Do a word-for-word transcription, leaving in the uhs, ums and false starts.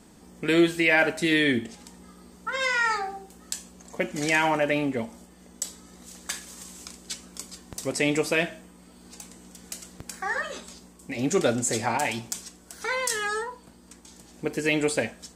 Lose the attitude. Meow. Quit meowing at Angel. What's Angel say? Hi. Angel doesn't say hi. Hello. What does Angel say?